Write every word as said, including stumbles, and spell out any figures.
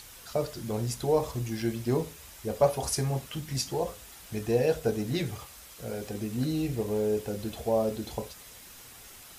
Craft, dans l'histoire du jeu vidéo, il n'y a pas forcément toute l'histoire, mais derrière, tu as des livres. Euh, tu as des livres, euh, tu as deux, trois, deux, trois